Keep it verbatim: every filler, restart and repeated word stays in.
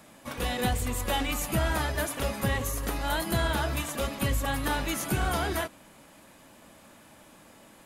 Πέρασεις κάνεις καταστροφές, ανάβεις φωτιές, ανάβεις κι όλα.